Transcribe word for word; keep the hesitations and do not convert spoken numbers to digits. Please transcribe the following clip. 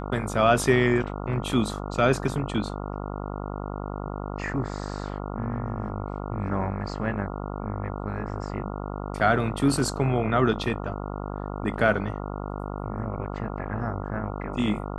pensaba hacer un chuzo. ¿Sabes qué es un chuzo? Chus. Mm, no me suena. ¿Me puedes decir? Claro, un chuzo es como una brocheta de carne. Una brocheta. Ah, ajá, ok, Sí, ok.